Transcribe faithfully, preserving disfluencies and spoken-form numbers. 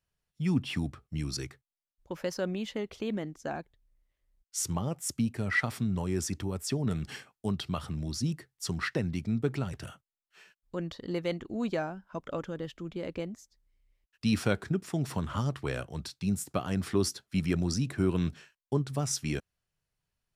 YouTube Music. Professor Michel Clement sagt: Smart Speaker schaffen neue Situationen und machen Musik zum ständigen Begleiter. Und Levent Uja, Hauptautor der Studie, ergänzt: Die Verknüpfung von Hardware und Dienst beeinflusst, wie wir Musik hören und was wir